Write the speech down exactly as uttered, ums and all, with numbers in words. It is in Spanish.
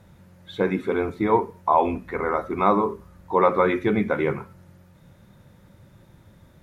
Se diferenció, aunque relacionado, con la tradición italiana.